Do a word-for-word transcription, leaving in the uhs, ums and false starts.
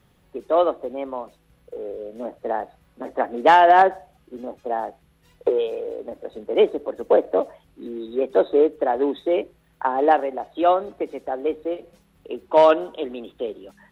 que todos tenemos eh, nuestras nuestras miradas y nuestras eh, nuestros intereses, por supuesto, y esto se traduce a la relación que se establece eh, con el Ministerio.